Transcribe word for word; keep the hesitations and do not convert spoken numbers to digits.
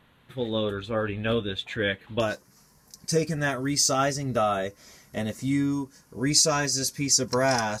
loaders already know this trick, but taking that resizing die, and if you resize this piece of brass